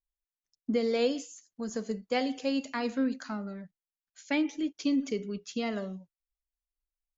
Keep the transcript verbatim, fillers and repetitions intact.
The lace was of a delicate ivory color, faintly tinted with yellow.